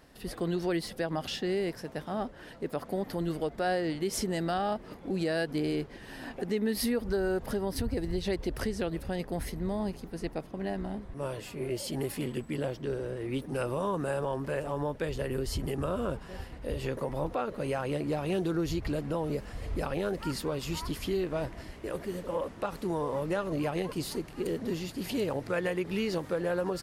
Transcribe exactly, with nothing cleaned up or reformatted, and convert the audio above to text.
puisqu'on ouvre les supermarchés, et cetera. Et par contre, on n'ouvre pas les cinémas où il y a des, des mesures de prévention qui avaient déjà été prises lors du premier confinement et qui ne posaient pas problème. Hein. Moi, je suis cinéphile depuis l'âge de huit neuf ans, même on m'empêche d'aller au cinéma. Je ne comprends pas, quoi. Il n'y a rien, il n'y a rien de logique là-dedans. Il n'y a, a rien qui soit justifié. Enfin, partout où on regarde, il n'y a rien qui, de justifié. On peut aller à l'église, on peut aller à la mosquée.